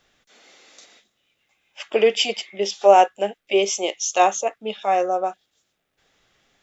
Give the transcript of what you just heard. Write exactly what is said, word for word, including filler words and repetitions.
включить бесплатно песни стаса михайлова